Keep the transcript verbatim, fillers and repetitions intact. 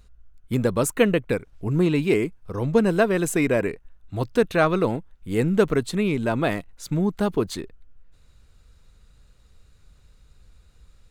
இந்த bus conductor உண்மையிலேயே ரொம்ப நல்லா வேலை செய்யறாரு, மொத்த டிராவலும் எந்த பிரச்சனையும் இல்லாம ஸ்மூத்தா போச்சு.